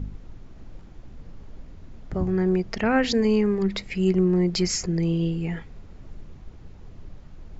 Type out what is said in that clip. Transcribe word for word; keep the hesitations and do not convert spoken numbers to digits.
полнометражные мультфильмы диснея